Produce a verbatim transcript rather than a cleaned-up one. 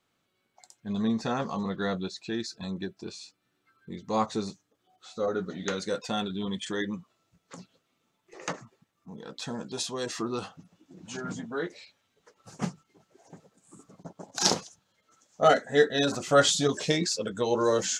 In the meantime, I'm going to grab this case and get this these boxes started, but you guys got time to do any trading. We got to turn it this way for the jersey break. Alright, here is the Fresh Steel case of the Gold Rush